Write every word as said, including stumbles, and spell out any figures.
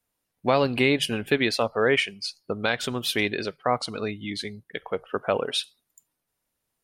While engaged in amphibious operations, the maximum speed is approximately using equipped propellers.